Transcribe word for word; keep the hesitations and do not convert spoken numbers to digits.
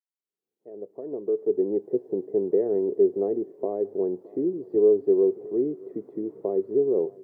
And the part number for the new piston pin bearing is nine five one two zero zero three two two five zero.